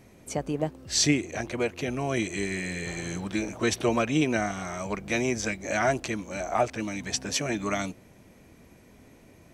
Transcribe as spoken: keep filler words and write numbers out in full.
iniziative. Sì, anche perché noi, eh, questo Marina organizza anche altre manifestazioni durante